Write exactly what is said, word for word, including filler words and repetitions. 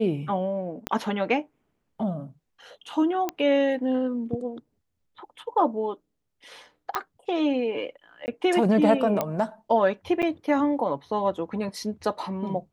어, 아, 저녁에? 어. 저녁에는 뭐, 속초가 뭐, 딱히 저녁에 할 건 액티비티, 없나? 어, 액티비티 한 건 없어가지고, 그냥 진짜 밥 응. 먹고,